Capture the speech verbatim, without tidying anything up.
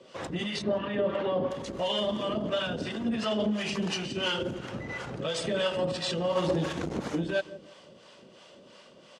İslam'ı yaptı. Allah'ım Rabbe senin rızalığın üçüncüsü. Başka yapmak çıkmaz dedi. Güzel.